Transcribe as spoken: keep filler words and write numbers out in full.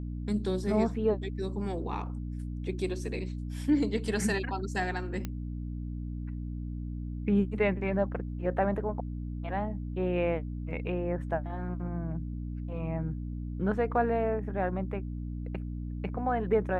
Entonces no, sí, yo me quedo como, wow, yo quiero ser él. Yo quiero ser él cuando sea grande. Sí, te entiendo, porque yo también tengo compañeras que eh, están, eh, no sé cuál es realmente, es, es como dentro